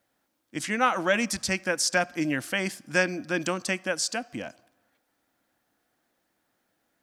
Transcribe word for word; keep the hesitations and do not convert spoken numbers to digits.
If you're not ready to take that step in your faith, then, then don't take that step yet.